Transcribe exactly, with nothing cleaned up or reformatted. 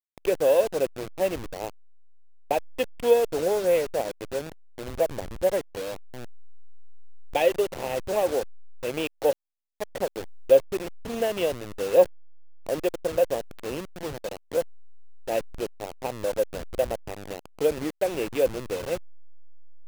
께서 보내주신 사연입니다. 맛집주의 동호회에서 알게 된 인간 남자가 있어요. 음. 말도 잘 통하고 재미있고 착하고 며칠이 신남이었는데요. 언제부턴가 저한테 개인 부분 하더라고요. 날씨 좋다, 밥 먹었냐, 드라마 봤냐, 그런 일상 얘기였는데